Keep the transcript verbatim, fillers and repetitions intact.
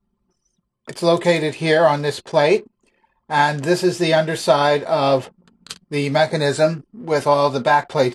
It's located here on this plate, and this is the underside of the mechanism with all the back plates